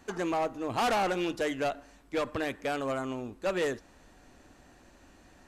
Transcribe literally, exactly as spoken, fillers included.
जमात नूं हर आलम नूं चाहिदा कि अपने कहण वालिआं नूं कहे